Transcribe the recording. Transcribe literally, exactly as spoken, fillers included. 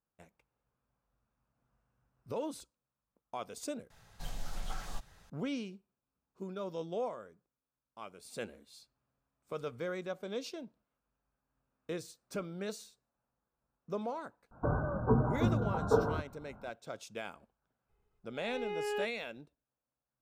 Those are the sinners. We who know the Lord are the sinners. For the very definition is to miss the mark. We're the ones trying to make that touchdown. The man in the stand